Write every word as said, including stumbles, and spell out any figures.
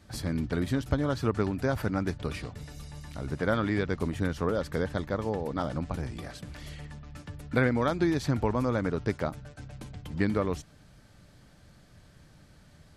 En Televisión Española se lo pregunté a Fernández Toxo, al veterano líder de Comisiones Obreras, que deja el cargo, nada, en un par de días. Rememorando y desempolvando la hemeroteca, viendo a los